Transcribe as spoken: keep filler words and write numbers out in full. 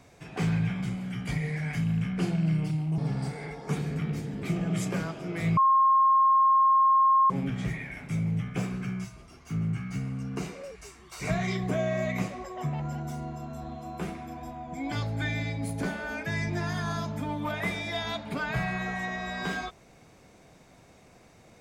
Can't stop me. Hey, pig. Nothing's turning out the way I planned.